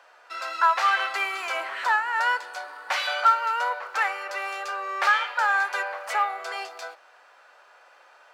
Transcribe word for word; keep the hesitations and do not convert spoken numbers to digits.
I wanna be hurt. Oh, baby, my mother told me.